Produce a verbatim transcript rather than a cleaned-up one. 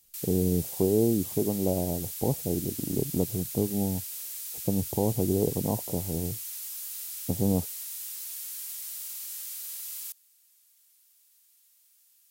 eh, fue y fue con la, la esposa y le, le, la presentó como, esta es mi esposa, quiero que la conozcas, eh, no sé, no